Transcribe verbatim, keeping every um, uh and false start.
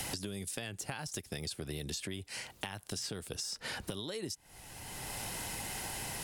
is doing fantastic things for the industry at the surface. The latest